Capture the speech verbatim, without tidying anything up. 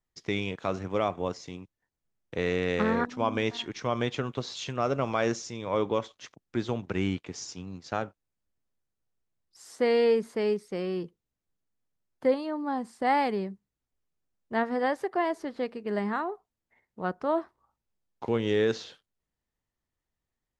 Tem Casa Revoravó, assim. É, Ah, ultimamente, ultimamente eu não tô assistindo nada, não, mas assim, ó, eu gosto, tipo, Prison Break, assim, sabe? sei, sei, sei. Tem uma série. Na verdade, você conhece o Jake Gyllenhaal? O ator? Conheço.